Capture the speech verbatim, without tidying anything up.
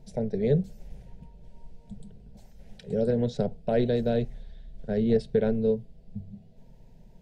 bastante bien. Y ahora tenemos a Pylidai ahí esperando